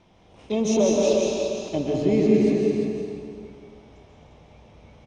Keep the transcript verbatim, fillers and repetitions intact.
insects and diseases.